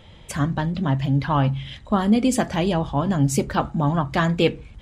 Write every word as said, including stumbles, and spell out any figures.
產品同埋平台。佢話呢啲實體有可能涉及網絡間諜。